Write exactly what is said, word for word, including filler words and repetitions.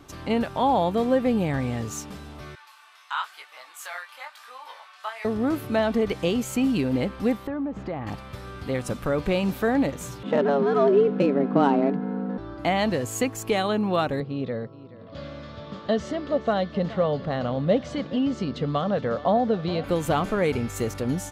in all the living areas. Occupants are kept cool by a roof-mounted A C unit with thermostat. There's a propane furnace, should a little heat be required, and a six-gallon water heater. A simplified control panel makes it easy to monitor all the vehicle's operating systems